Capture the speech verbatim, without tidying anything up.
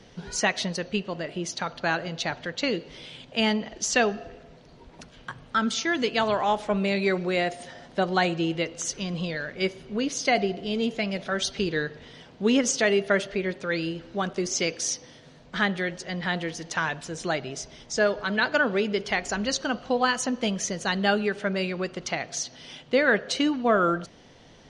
sections of people that he's talked about in chapter two. And so I'm sure that y'all are all familiar with the lady that's in here. If we've studied anything in First Peter, we have studied First Peter three, one through six, hundreds and hundreds of times as ladies. So I'm not going to read the text. I'm just going to pull out some things since I know you're familiar with the text. There are two words